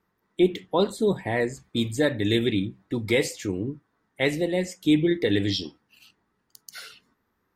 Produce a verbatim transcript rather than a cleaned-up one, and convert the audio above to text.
It also has pizza delivery to guest room as well as cable television.